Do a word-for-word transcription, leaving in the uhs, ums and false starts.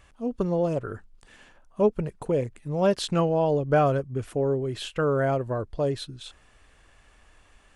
open the letter. Open it quick and let's know all about it before we stir out of our places.